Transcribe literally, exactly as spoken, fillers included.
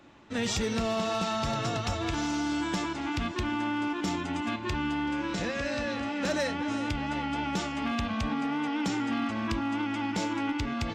شلون